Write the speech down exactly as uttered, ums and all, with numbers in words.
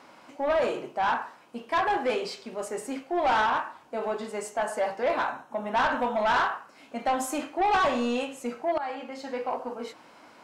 Circula ele, tá? E cada vez que você circular, eu vou dizer se está certo ou errado. Combinado? Vamos lá? Então, circula aí, circula aí, deixa eu ver qual que eu vou...